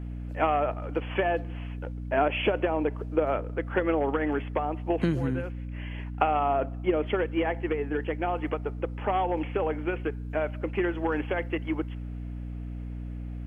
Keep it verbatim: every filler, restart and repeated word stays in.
uh, the feds uh, shut down the, the the criminal ring responsible for mm-hmm. this. Uh, you know, sort of deactivated their technology, but the, the problem still existed. Uh, if computers were infected, you would